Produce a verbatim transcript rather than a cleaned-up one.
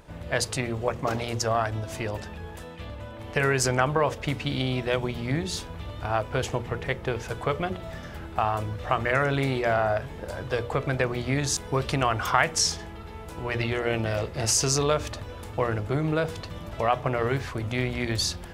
as to what my needs are in the field. There is a number of P P E that we use, uh, personal protective equipment. Um, primarily uh, the equipment that we use working on heights, whether you're in a, a scissor lift or in a boom lift or up on a roof, we do use